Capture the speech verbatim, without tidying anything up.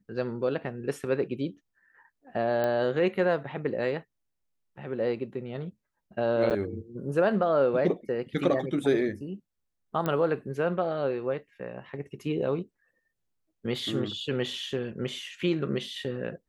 زي ما بقول لك انا لسه بادئ جديد. آه غير كده بحب القرايه، بحب القرايه جدا يعني. آه ايوه. من زمان بقى روايات تقرا كتير تقرا يعني كتب في زي حاجات ايه؟ كتير. اه ما انا بقول لك من زمان بقى روايات في حاجات كتير قوي. مش امم. مش مش مش في مش